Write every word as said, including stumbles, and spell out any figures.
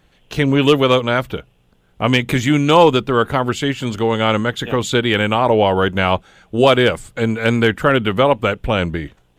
can we live without NAFTA? I mean, because you know that there are conversations going on in Mexico yeah. City and in Ottawa right now. What if? And and they're trying to develop that plan B.